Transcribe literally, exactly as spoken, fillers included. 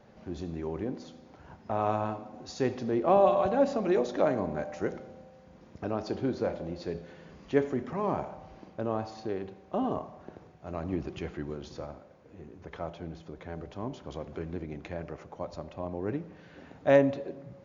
who's in the audience, uh, said to me, oh, I know somebody else going on that trip. And I said, who's that? And he said, Geoffrey Pryor. And I said, ah. And I knew that Geoffrey was uh, the cartoonist for the Canberra Times, because I'd been living in Canberra for quite some time already. And